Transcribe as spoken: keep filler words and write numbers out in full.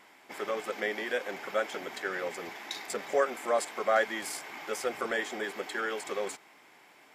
for those that may need it, and prevention materials. And it's important for us to provide these this information, these materials to those